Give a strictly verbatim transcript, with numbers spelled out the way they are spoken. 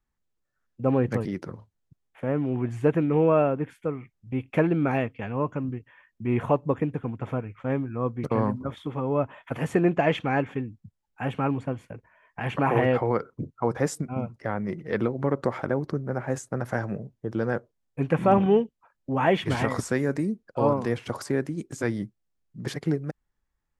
ده ماي تايب. اكيد اه. فاهم؟ وبالذات ان هو ديكستر بيتكلم معاك، يعني هو كان بي... بيخاطبك انت كمتفرج، فاهم؟ اللي هو اه بيكلم نفسه، فهو فتحس ان انت عايش معاه الفيلم، عايش معاه المسلسل، عايش معاه هو حياته. هو هو تحس إن- اه، يعني اللي هو برضه حلاوته ان انا حاسس ان انا فاهمه، اللي انا انت م- فاهمه وعايش معاه. الشخصية دي اه اللي هي اه، الشخصية دي زيي بشكل ما.